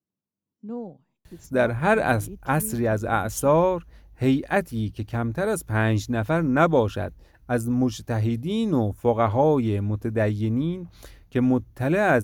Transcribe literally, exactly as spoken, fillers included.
در هر عصری از اعصار هیئتی که کمتر از پنج نفر نباشد از مجتهدین و فقهای متدینین که مطلع از